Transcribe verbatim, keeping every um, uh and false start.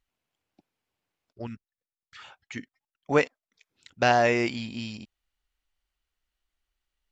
On- tu, ouais, bah, il,